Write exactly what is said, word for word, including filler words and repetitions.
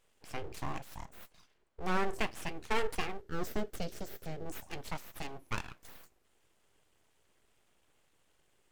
processes. Non-fiction content also teaches students interesting facts.